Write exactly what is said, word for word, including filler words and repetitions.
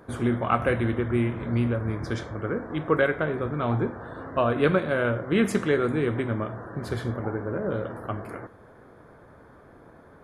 சொல்லியிருக்கோம் opt activity எப்படி meal வந்து இன்சர்ஷன் பண்ணுறது. இப்போ டேரெக்டாக இது வந்து நான் வந்து எம்ஐ விஎல்சி பிளேயர் வந்து எப்படி நம்ம இன்சர்ஷன் பண்ணுறதுங்கிறத காமிக்கிறேன்.